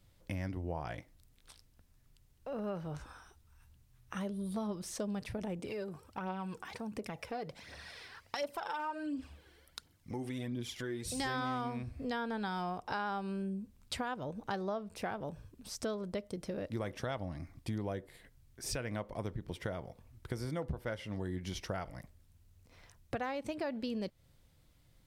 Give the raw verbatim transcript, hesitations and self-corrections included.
And why? Ugh. I love so much what I do. Um, I don't think I could. If um, movie industry, singing. No, no, no, no. Um, travel. I love travel. I'm still addicted to it. You like traveling? Do you like setting up other people's travel? Because there's no profession where you're just traveling. But I think I would be in the